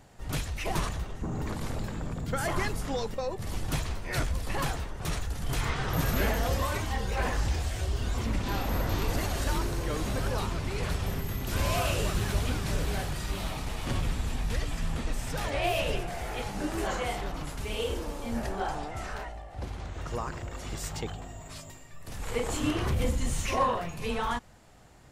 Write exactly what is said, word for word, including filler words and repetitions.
Try again, Slowpoke. Tick-tock goes the clock. This is so Bathe in blood. Bathe in blood. Clock is ticking. The team is destroyed beyond